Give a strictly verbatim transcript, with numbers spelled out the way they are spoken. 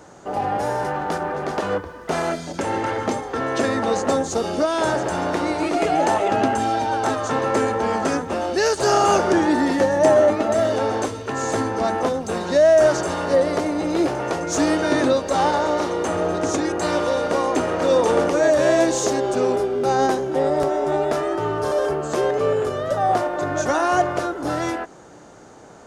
Came as no surprise to me. That you bring me in misery. Yeah. It seemed like only yesterday she made a vow that she never walked go away. She took my hand. She tried to make